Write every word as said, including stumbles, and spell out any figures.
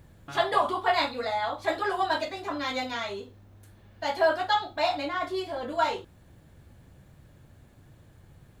ฉันดูทุกแผนกอยู่แล้วฉันก็รู้ว่ามาร์เก็ตติ้งทำงานยังไงแต่เธอก็ต้องเป๊ะในหน้าที่เธอด้วย